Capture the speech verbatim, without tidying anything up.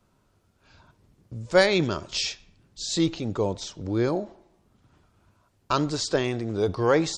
Very much seeking God's will, understanding the grace